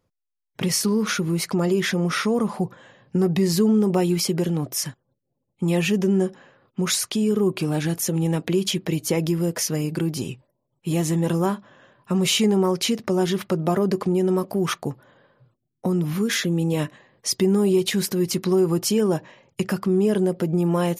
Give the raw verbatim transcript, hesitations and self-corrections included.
Прислушиваюсь к малейшему шороху, но безумно боюсь обернуться. Неожиданно мужские руки ложатся мне на плечи, притягивая к своей груди. Я замерла, а мужчина молчит, положив подбородок мне на макушку. Он выше меня, спиной я чувствую тепло его тела и как мерно поднимается